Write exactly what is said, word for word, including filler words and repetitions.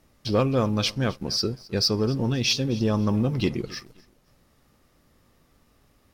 Yabancılarla anlaşma yapması, yasaların ona işlemediği anlamına mı geliyor?